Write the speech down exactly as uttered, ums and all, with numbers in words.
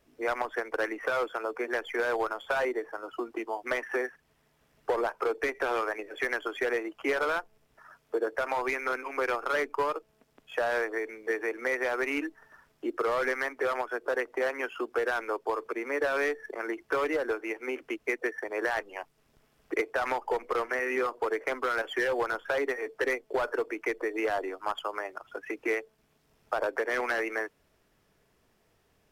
digamos, centralizados en lo que es la ciudad de Buenos Aires en los últimos meses por las protestas de organizaciones sociales de izquierda, pero estamos viendo números récord ya desde, desde el mes de abril, y probablemente vamos a estar este año superando por primera vez en la historia los diez mil piquetes en el año. Estamos con promedios, por ejemplo, en la ciudad de Buenos Aires de tres, cuatro piquetes diarios, más o menos. Así que para tener una dimensión